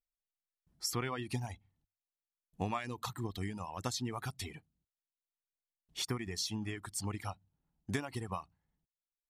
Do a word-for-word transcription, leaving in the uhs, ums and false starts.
それはいけない。お前の覚悟というのは私に分かっている。一人で死んでゆくつもりか。でなければ、